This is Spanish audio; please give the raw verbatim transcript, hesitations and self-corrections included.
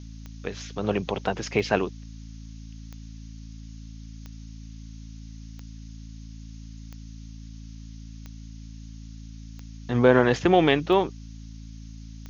pues bueno, lo importante es que hay salud. Bueno, en este momento